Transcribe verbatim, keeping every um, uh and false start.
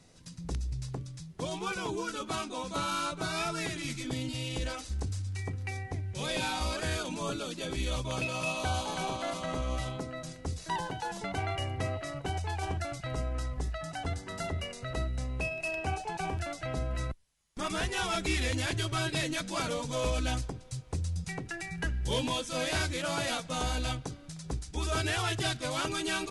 Omolo wudo bango baba weri giminyira. Oya ore omolo jawi obolo. Mama nyawa gire nyajo bande nyakwaro gola. Omoso ya giro ya pala. Budone wachake wango nyango.